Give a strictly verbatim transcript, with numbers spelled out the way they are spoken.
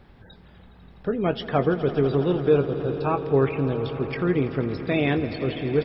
pretty much covered, but there was a little bit of a, the top portion that was protruding from the sand, and so she